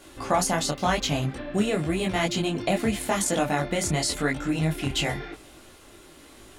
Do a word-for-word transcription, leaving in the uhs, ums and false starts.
Across our supply chain, we are reimagining every facet of our business for a greener future.